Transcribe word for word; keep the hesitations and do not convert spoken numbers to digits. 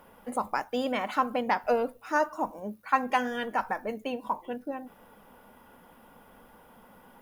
สองปาร์ตี้แม้ทำเป็นแบบเออภาคของทางการกับแบบเป็นธีมของเพื่อนๆ